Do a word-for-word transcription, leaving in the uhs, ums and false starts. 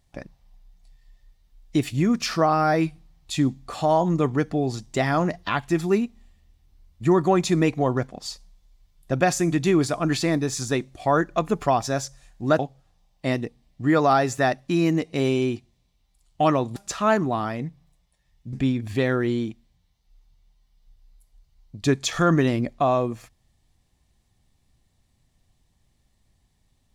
If you try to calm the ripples down actively, you're going to make more ripples. The best thing to do is to understand this is a part of the process, let and realize that in a on a timeline, be very determining of